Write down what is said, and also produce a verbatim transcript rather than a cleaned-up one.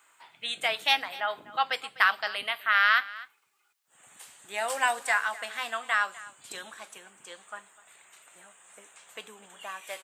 ดีใจแค่ไหนเราก็ไปติดตามกันเลยนะคะเดี๋ยวเราจะเอาไปให้น้องดาวเจิมค่ะเจิมเจิมก่อนเดี๋ยวไปไปดูหมูดาวจะ